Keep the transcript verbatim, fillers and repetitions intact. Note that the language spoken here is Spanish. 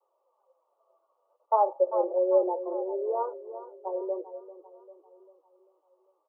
Partes del rey de la comedia, bailón.